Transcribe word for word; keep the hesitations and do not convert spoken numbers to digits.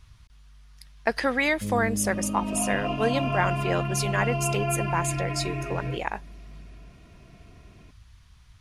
A career Foreign Service officer, William Brownfield was United States Ambassador to Colombia.